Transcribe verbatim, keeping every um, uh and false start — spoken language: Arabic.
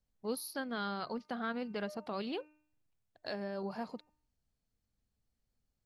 بص انا قلت هعمل دراسات عليا. أه وهاخد